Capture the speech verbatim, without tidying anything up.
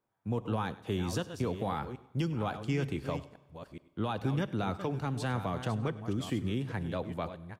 Một loại thì rất hiệu quả, nhưng loại kia thì không. Loại thứ nhất là không tham gia vào trong bất cứ suy nghĩ, hành động và